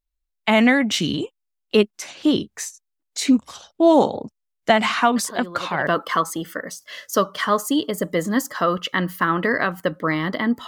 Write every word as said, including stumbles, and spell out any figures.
energy it takes to hold that house of cards. A little bit about Kelsey first. So Kelsey is a business coach and founder of the brand and